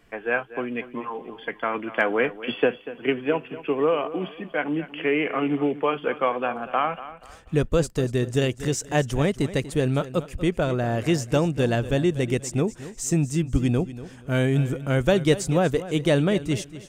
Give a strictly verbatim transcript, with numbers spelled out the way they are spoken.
réserve, pas uniquement au secteur d'Outaouais. Puis cette révision de structure-là a aussi permis de créer un nouveau poste de coordonnateur. Le poste de directrice adjointe est actuellement occupé par la résidente de la vallée de la Gatineau, Cindy Bruno. Un, une, un Val-Gatinois avait également été